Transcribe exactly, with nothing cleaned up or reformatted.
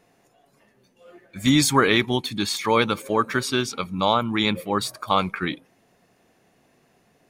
These were able to destroy the fortresses of non-reinforced concrete.